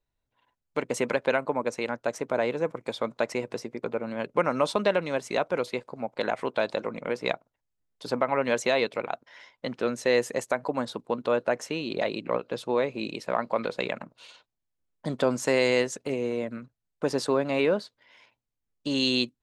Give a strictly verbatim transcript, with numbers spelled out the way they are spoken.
porque siempre esperan como que se llena el taxi para irse porque son taxis específicos de la universidad. Bueno, no son de la universidad, pero sí es como que la ruta es de la universidad. Entonces van a la universidad y otro lado. Entonces están como en su punto de taxi y ahí lo, te subes y, y se van cuando se llenan. Entonces, eh, pues se suben ellos y